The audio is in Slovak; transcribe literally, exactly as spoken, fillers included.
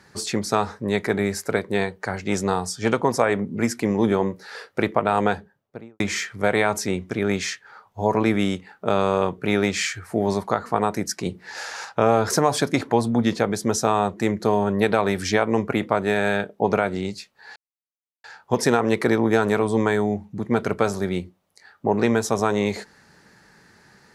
s čím sa niekedy stretne každý z nás. Že dokonca aj blízkym ľuďom pripadáme príliš veriaci, príliš horliví, príliš v úvozovkách fanatickí. Chcem vás všetkých povzbudiť, aby sme sa týmto nedali v žiadnom prípade odradiť. Hoci nám niekedy ľudia nerozumejú, buďme trpezliví. Modlíme sa za nich.